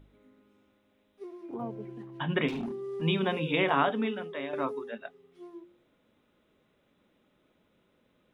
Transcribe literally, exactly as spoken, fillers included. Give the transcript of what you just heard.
ಅಂದ್ರೆ ನೀವು ನನಗೆ ಹೇಳಾದ್ಮೇಲೆ ನಾನು ತಯಾರಾಗೋದಲ್ಲ.